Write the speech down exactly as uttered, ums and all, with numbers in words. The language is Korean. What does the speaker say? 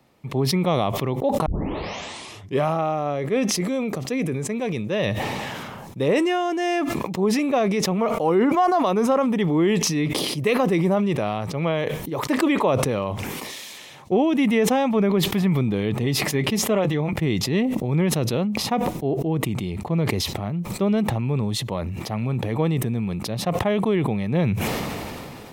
보신각 앞으로 꼭 가... 야, 그 지금 갑자기 드는 생각인데 내년에 보신각이 정말 얼마나 많은 사람들이 모일지 기대가 되긴 합니다. 정말 역대급일 것 같아요. 오오디디에 사연 보내고 싶으신 분들 데이식스의 키스더라디오 홈페이지 오늘 사전 샵 오오디디 코너 게시판 또는 단문 오십 원 장문 백 원이 드는 문자 샵 팔구일공에는